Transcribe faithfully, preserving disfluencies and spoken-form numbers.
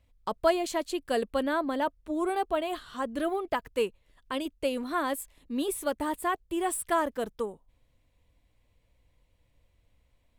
अपयशाची कल्पना मला पूर्णपणे हादरवून टाकते आणि तेव्हाच मी स्वतःचा तिरस्कार करतो.